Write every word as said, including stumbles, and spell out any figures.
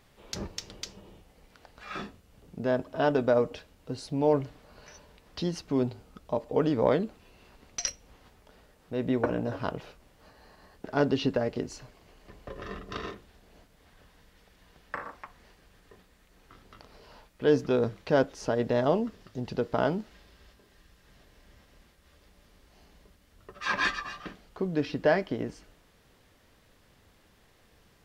Then add about a small teaspoon of olive oil, maybe one and a half. Add the shiitakes. Place the cut side down into the pan. Cook the shiitakes